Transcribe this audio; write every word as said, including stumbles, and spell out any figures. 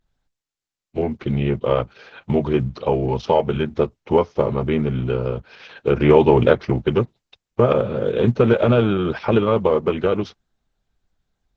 ممكن يبقى مجهد او صعب اللي انت توفق ما بين ال- الرياضه والاكل وكده. فانت انا الحل اللي انا ب- بلجأ له